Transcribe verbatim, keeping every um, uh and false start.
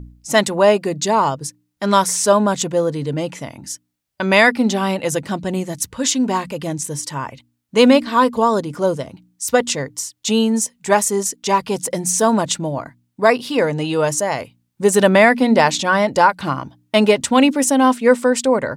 sent away good jobs, and lost so much ability to make things. American Giant is a company that's pushing back against this tide. They make high-quality clothing, sweatshirts, jeans, dresses, jackets, and so much more, right here in the U S A. Visit American Giant dot com and get twenty percent off your first order